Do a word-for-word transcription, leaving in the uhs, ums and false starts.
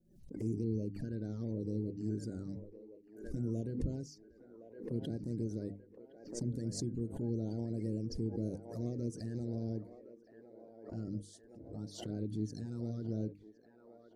Either they cut it out or they would use um, a letterpress, which I think is like something super cool that I want to get into. But a lot of those analog um, strategies, analog like